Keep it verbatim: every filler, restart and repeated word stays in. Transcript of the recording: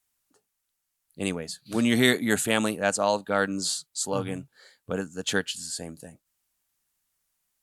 Anyways, when you're here, your family, that's Olive Garden's slogan, mm-hmm. but the church is the same thing.